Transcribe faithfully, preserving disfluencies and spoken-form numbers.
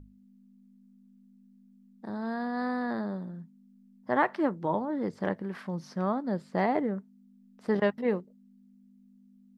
Ah, será que é bom, gente? Será que ele funciona? Sério? Você já viu?